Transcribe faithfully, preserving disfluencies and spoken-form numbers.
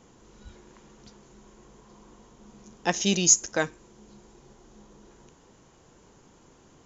аферистка